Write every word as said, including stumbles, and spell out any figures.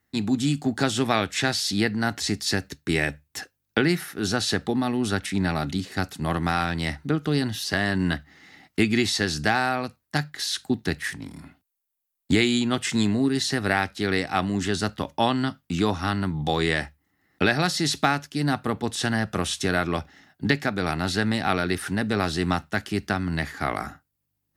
Budík ukazoval čas jedna třicet pět. Liv zase pomalu začínala dýchat normálně. Byl to jen sen, i když se zdál tak skutečný. Její noční můry se vrátily a může za to on, Johann Boje. Lehla si zpátky na propocené prostěradlo. Deka byla na zemi, ale Liv nebyla zima, tak ji tam nechala.